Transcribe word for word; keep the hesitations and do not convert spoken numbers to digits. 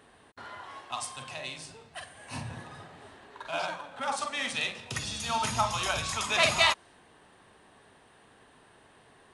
That's the K's. uh, we have some music. This is Naomi Campbell. You ready? She does this.